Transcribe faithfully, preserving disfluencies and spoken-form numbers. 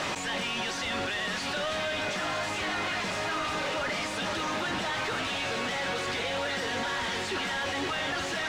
Ahí yo siempre estoy, yo siempre estoy. Por eso tú cuenta conmigo en el bosque o en el mar. Si una tengo no se